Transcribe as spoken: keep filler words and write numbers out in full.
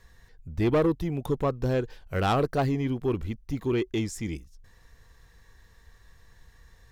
দেবারতী মুখোপাধ্যায়ের রাঁঢ় কাহিনীর উপর ভিত্তি করে এই সিরিজ।